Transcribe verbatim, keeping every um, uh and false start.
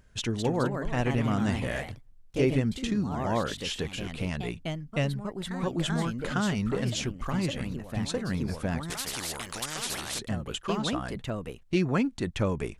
Mister Lord, Lord patted him on the head, gave him two large sticks of candy, and, and what was more, what was more kind and surprising, considering the fact that he wore glasses and was cross-eyed, he winked at Toby. He winked at Toby.